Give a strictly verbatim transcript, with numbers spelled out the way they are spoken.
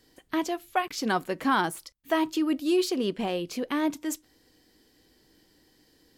at a fraction of the cost that you would usually pay to add this